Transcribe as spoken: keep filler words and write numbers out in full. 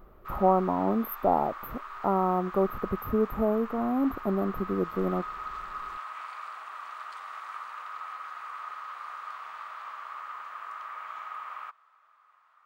hormones that um, go to the pituitary gland and then to the adrenal.